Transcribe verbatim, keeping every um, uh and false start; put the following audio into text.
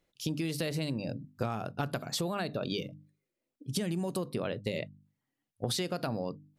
緊急事態宣言があったからしょうがないとはいえ、いきなりリモートって言われて、教え方も